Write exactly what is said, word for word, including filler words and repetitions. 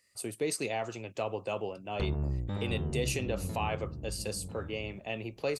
So he's basically averaging a double-double a night in addition to five assists per game. And he plays